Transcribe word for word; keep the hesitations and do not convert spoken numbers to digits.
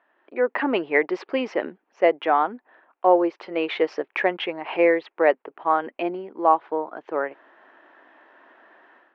"Your coming here displease him," said John, always tenacious of trenching a hair's breadth upon any lawful authority.